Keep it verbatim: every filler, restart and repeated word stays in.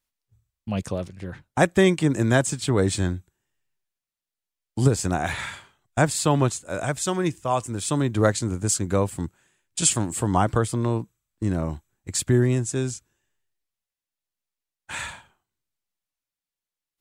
Mike Clevenger. I think in, in that situation, listen, I, I have so much, I have so many thoughts, and there's so many directions that this can go from, just from, from my personal, you know, experiences.